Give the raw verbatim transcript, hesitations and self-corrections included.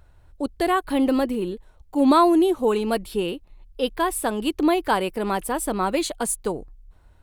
उत्तराखंडमधील कुमाऊनी होळीमध्ये एका संगीतमय कार्यक्रमाचा समावेश असतो.